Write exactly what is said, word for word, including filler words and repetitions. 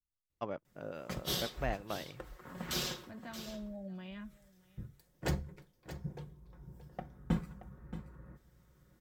เอาแบบเออแปลกๆหน่อยมันจะงงงไหมอะ